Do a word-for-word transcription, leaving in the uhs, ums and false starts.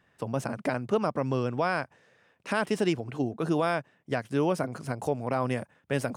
ผสมผสานกันเพื่อมาประเมินว่าถ้าทฤษฎีผมถูกก็คือว่าอยากจะรู้ว่าสังคมของเราเนี่ยเป็นสัง